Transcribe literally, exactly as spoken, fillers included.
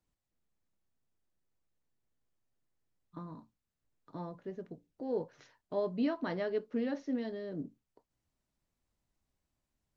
어, 어, 그래서 볶고, 어, 미역 만약에 불렸으면은